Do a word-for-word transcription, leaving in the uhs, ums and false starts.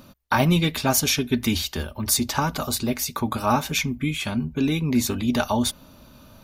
Einige klassische Gedichte und Zitate aus lexikographischen Büchern belegen die solide Ausbildung.